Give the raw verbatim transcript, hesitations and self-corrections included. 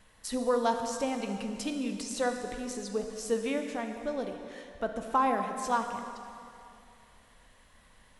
who were left standing continued to serve the pieces with severe tranquility, but the fire had slackened.